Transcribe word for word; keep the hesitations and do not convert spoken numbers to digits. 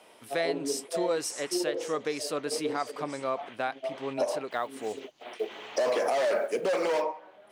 events, tours, et cetera, Bass Odyssey have coming up that people need to look out for? Okay, all right. You don't know.